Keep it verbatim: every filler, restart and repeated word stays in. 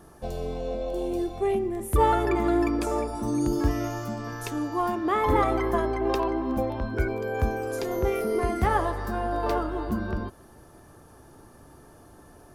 You bring the sun out to warm my life up, to make my love grow.